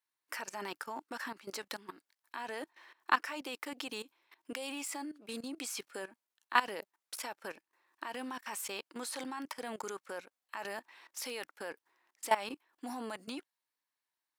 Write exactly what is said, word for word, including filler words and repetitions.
खारजानायखौ बोखांफिनजोबदोंमोन आरो आखाइ दैखोगिरि गैरीसन, बिनि बिसिफोर आरो फिसाफोर आरो माखासे मुसलमान धोरोमगुरुफोर आरो सैयदफोर, जाय मुहम्मदनि